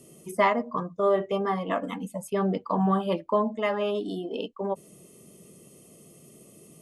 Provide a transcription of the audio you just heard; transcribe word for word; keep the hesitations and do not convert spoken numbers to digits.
con todo el tema de la organización, de cómo es el cónclave y de cómo